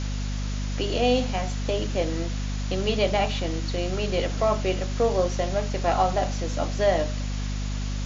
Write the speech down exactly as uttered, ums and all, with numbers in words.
P A has taken immediate action to immediate appropriate approvals and rectify all lapses observed.